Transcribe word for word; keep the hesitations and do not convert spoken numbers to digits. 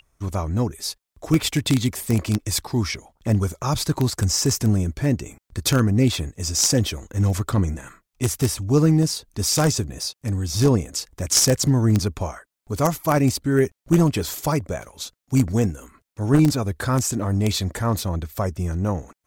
without notice. Quick strategic thinking is crucial, and with obstacles consistently impending, determination is essential in overcoming them. It's this willingness, decisiveness, and resilience that sets Marines apart. With our fighting spirit, we don't just fight battles, we win them. Marines are the constant our nation counts on to fight the unknown.